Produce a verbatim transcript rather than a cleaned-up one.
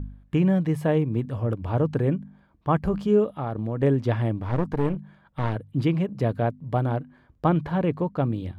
ᱴᱤᱱᱟ ᱫᱮᱥᱟᱭ ᱢᱤᱫᱦᱚᱲ ᱵᱷᱟᱨᱚᱛ ᱨᱮᱱ ᱯᱟᱴᱷᱚᱠᱤᱭᱟᱹ ᱟᱨ ᱢᱚᱰᱮᱞ ᱡᱟᱦᱟᱸᱭ ᱵᱷᱟᱨᱚᱛ ᱨᱮᱱ ᱟᱨ ᱡᱮᱜᱮᱫ ᱡᱟᱠᱟᱛ ᱵᱟᱱᱟᱨ ᱯᱟᱱᱛᱷᱟ ᱨᱮᱠᱚ ᱠᱟᱹᱢᱤᱭᱟ ᱾